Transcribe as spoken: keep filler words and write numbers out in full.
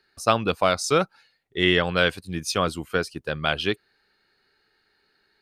ensemble de faire ça. Et on avait fait une édition à ZooFest qui était magique.